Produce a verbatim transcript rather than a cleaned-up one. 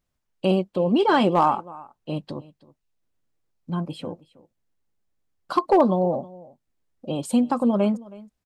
えっと、未来は、えっと、なんでしょう。過去の、えー選択の連